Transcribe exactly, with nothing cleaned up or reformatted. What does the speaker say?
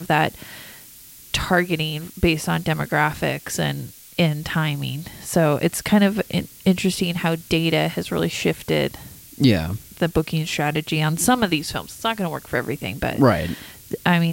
that targeting based on demographics and in timing. So it's kind of in- interesting how data has really shifted yeah. the booking strategy on some of these films. It's not going to work for everything, but right. I mean,